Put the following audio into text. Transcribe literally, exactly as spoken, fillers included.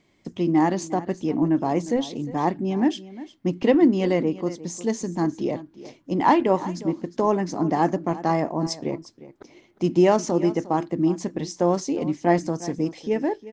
dissiplinêre stappe teen onderwysers en werknemers met kriminele rekords beslissend hanteer en uitdagings met betalings aan derde partye aanspreek. Die D A sal die departement se prestasie in die Vrystaatse wetgewer